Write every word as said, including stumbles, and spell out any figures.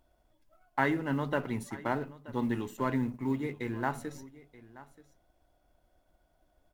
Hay una nota principal donde el usuario incluye enlaces